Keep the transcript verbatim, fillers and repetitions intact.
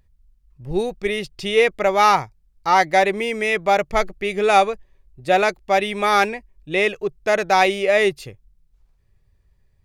भूपृष्ठीय प्रवाह आ गर्मीमे बर्फक पिघलब जलक परिमाण लेल उत्तरदायी अछि।